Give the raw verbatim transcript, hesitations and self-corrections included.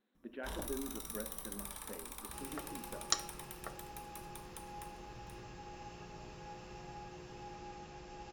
The Jacobins of Brest and Marseille distinguished themselves.